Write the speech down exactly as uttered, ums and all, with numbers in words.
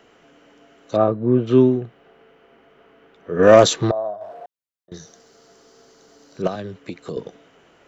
Kaguzu, Rajma, Lime Pickle.